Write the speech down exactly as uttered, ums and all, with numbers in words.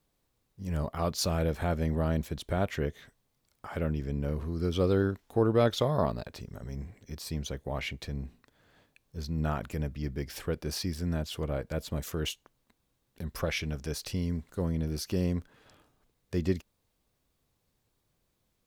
you know, outside of having Ryan Fitzpatrick, I don't even know who those other quarterbacks are on that team. I mean, it seems like Washington is not going to be a big threat this season. That's what I, that's my first impression of this team going into this game. They did